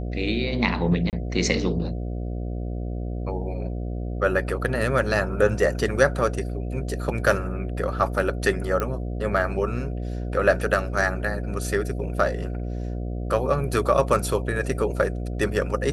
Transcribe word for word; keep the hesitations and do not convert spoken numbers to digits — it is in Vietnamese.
cái nhà của mình ấy, thì sẽ dùng được. Ồ, vậy là kiểu cái này nếu mà làm đơn giản trên web thôi thì cũng chỉ không cần kiểu học phải lập trình nhiều đúng không? Nhưng mà muốn kiểu làm cho đàng hoàng ra một xíu thì cũng phải có, dù có open source đi nữa thì cũng phải tìm hiểu một ít